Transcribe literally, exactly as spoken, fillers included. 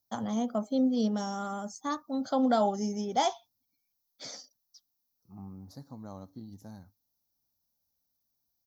Dạo này hay có phim gì mà xác không đầu gì gì đấy? Ừm, xác không đầu là phim gì ta?